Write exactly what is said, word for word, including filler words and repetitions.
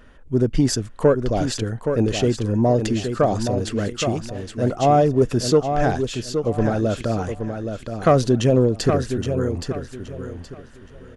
with a piece of court plaster in the shape of a Maltese cross on his right cheek, and I, with a silk patch over my left eye, caused a general titter through the room.